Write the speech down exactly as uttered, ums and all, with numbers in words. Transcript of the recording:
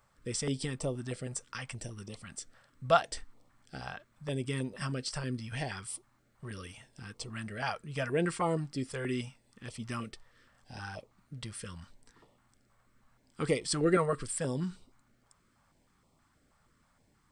They say you can't tell the difference. I can tell the difference. But uh, then again, how much time do you have really uh, to render out? You got a render farm, do thirty. If you don't, uh, do film. Okay, so we're going to work with film.